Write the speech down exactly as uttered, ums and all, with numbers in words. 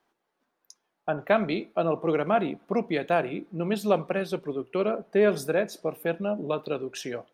En canvi, en el programari propietari només l'empresa productora té els drets per fer-ne la traducció.